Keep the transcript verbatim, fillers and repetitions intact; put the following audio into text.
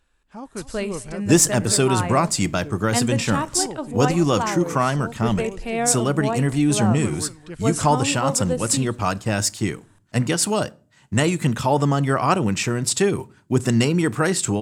How could this episode is brought to you by Progressive Insurance. Whether you love true crime or comedy, celebrity interviews or news, you call the shots on what's in your podcast queue. And guess what? Now you can call them on your auto insurance too with the Name Your Price tool